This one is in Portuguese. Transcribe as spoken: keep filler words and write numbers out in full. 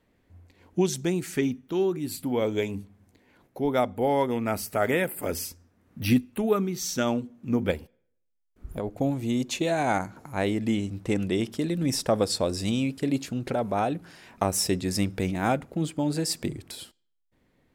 Os benfeitores do além colaboram nas tarefas de tua missão no bem. É o convite a, a ele entender que ele não estava sozinho e que ele tinha um trabalho a ser desempenhado com os bons espíritos.